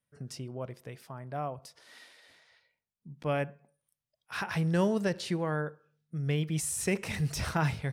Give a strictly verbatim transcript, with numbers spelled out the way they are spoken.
what if they find out? But I know that you are maybe sick and tired